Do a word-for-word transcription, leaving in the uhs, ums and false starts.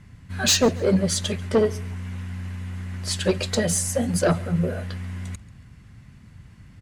Worship in the strictest, strictest sense of the word.